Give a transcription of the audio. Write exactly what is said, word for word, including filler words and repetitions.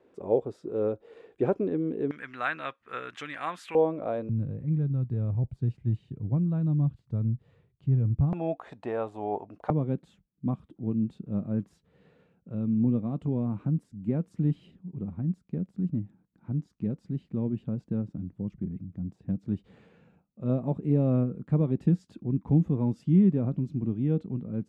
auch. Es, äh, wir hatten im, im, im Line-Up äh, Johnny Armstrong, ein äh, Engländer, der hauptsächlich One-Liner macht, dann Kerem Pamuk, der so Kabarett macht, und äh, als ähm, Moderator Hans Gerzlich, oder Heinz Gerzlich, nee, Hans Gerzlich, glaube ich, heißt der, ist ein Wortspiel wegen ganz herzlich. Äh, auch eher Kabarettist und Conferencier, der hat uns moderiert, und als